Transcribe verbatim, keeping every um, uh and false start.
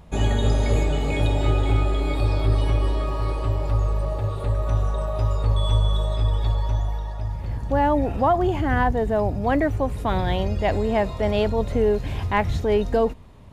Well, what we have is a wonderful find that we have been able to actually go